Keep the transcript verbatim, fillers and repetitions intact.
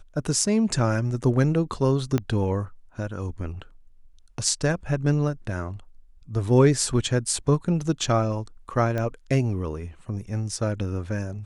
At the same time that the window closed, the door had opened. A step had been let down. The voice which had spoken to the child cried out angrily from the inside of the van.